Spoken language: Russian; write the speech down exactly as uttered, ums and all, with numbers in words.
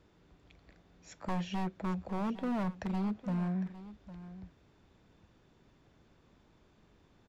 Скажи погоду на три дня.